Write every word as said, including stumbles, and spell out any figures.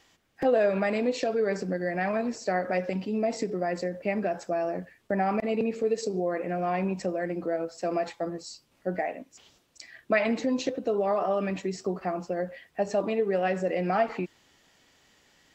Hello, my name is Shelby Rosenberger, and I want to start by thanking my supervisor, Pam Gutzweiler, for nominating me for this award and allowing me to learn and grow so much from his, her guidance. My internship with the Laurel Elementary School counselor has helped me to realize that in my future,